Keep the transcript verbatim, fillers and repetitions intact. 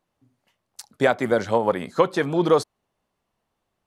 piaty verš hovorí, choďte v múdrosti